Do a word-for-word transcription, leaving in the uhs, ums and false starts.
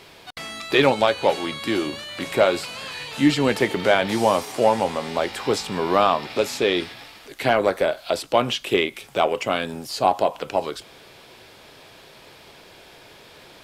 they don't like what we do, because usually when you take a band, you want to form them and like twist them around. Let's say kind of like a, a sponge cake that will try and sop up the public's